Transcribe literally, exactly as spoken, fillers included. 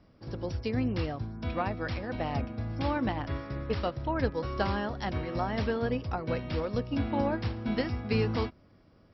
adjustable steering wheel, driver airbag, floor mats. If affordable style and reliability are what you're looking for, this vehicle